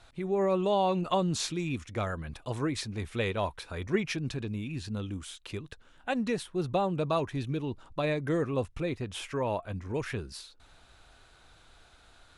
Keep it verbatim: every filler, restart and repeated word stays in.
He wore a long, unsleeved garment of recently flayed oxhide, reaching to the knees in a loose kilt, and this was bound about his middle by a girdle of plaited straw and rushes.